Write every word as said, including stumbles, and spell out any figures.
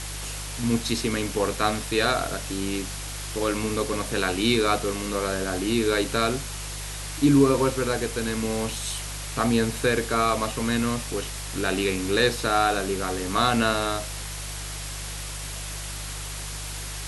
muchísima importancia. Aquí todo el mundo conoce la liga, todo el mundo habla de la liga y tal. Y luego es verdad que tenemos también cerca, más o menos, pues la liga inglesa, la liga alemana.